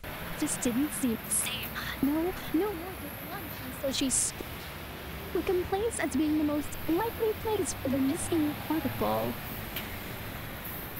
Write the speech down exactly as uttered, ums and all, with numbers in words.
Just didn't seem safe. No, no more good lunch until she's... With complaints as being the most likely place for the missing article.